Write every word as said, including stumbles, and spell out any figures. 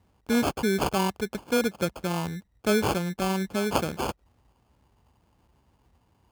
These two stopped at the foot of the throne, facing Don Posus.